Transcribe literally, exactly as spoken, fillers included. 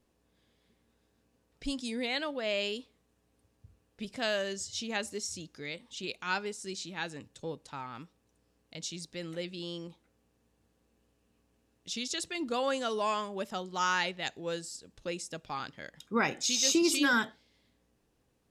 Pinky ran away because she has this secret. She obviously she hasn't told Tom, and she's been living. She's just been going along with a lie that was placed upon her. Right. She just, she's she, not.